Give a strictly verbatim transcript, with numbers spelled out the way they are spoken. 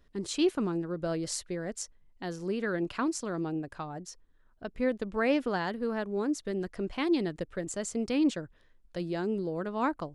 and chief among the rebellious spirits, as leader and counselor among the Cods, appeared the brave lad who had once been the companion of the princess in danger, the young Lord of Arkell.